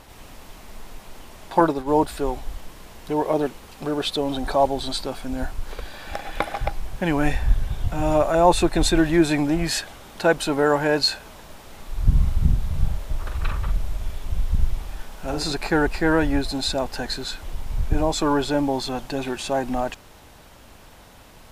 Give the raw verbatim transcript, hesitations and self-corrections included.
part of the road fill. There were other river stones and cobbles and stuff in there. Anyway, uh, I also considered using these types of arrowheads. Uh, this is a Caracara used in South Texas. It also resembles a desert side notch.